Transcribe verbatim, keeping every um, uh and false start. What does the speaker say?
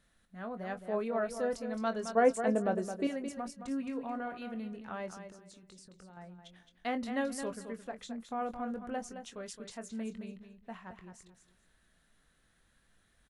Now, therefore, you are asserting a mother's rights, and a mother's feelings must do you honour even in the eyes of those you disoblige, and no sort of reflection fall upon the blessed choice which has made me the happiest.